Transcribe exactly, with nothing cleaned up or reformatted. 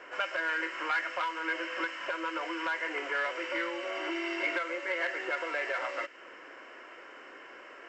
But their lips like a pound and every slick and the nose like a ninja of a shoe. He's a limpy happy chevrolet.